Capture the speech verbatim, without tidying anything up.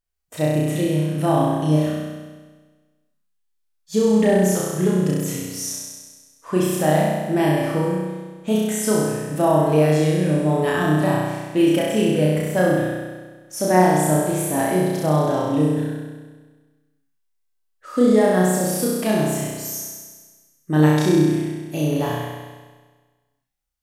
trettiotre Vanera. Jordens och blodets hus. Skiftare, människor, häxor, vanliga djur och många andra vilka tillber Cthulhu, såväl som vissa utvalda av Luna. Skyarnas och suckarnas hus. Malaki, änglar.